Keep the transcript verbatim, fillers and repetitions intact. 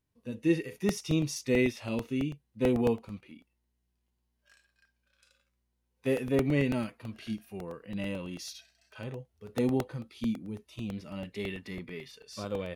that this if this team stays healthy, they will compete. They they may not compete for an A L East title, but they will compete with teams on a day-to-day basis. By the way,